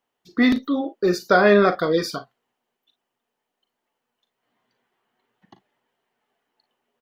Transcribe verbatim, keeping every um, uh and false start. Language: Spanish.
El espíritu está en la cabeza.